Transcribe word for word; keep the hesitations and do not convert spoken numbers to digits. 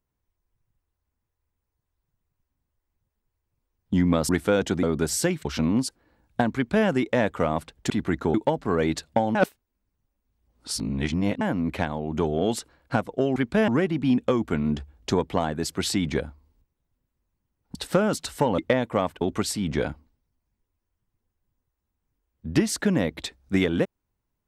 You must refer to the, the safe portions and prepare the aircraft to operate on F. Snizhny and cowl doors have already been opened to apply this procedure. First, follow the aircraft procedure. Disconnect the electric.